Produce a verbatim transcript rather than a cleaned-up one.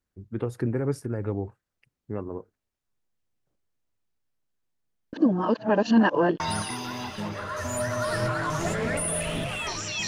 بتوع اسكندريه بس اللي هيجابوها. يلا بقى. Uma outra para a janela.